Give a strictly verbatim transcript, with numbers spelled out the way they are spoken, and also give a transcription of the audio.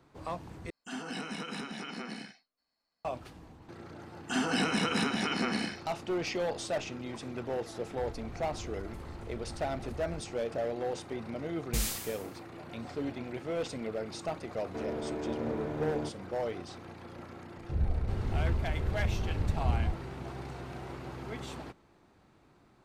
Oh. It oh. After a short session using the boat as a floating classroom, it was time to demonstrate our low-speed manoeuvring skills, including reversing around static objects such as moving boats and buoys. Okay, question time. Which